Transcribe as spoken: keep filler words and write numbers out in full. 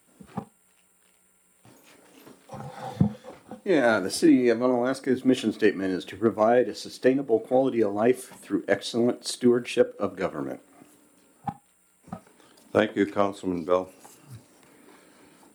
Yeah, the City of Unalaska's mission statement is to provide a sustainable quality of life through excellent stewardship of government. Thank you, Councilman Bell.